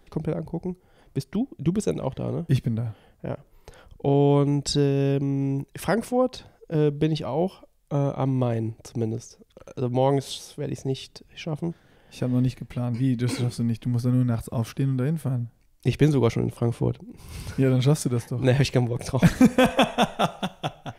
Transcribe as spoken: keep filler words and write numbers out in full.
komplett angucken. Bist du? Du bist dann auch da, ne? Ich bin da. Ja. Und ähm, Frankfurt äh, bin ich auch äh, am Main zumindest. Also morgens werde ich es nicht schaffen. Ich habe noch nicht geplant. Wie? Das schaffst du nicht. Du musst dann nur nachts aufstehen und dahin fahren. Ich bin sogar schon in Frankfurt. Ja, dann schaffst du das doch. Ne, habe ich keinen Bock drauf.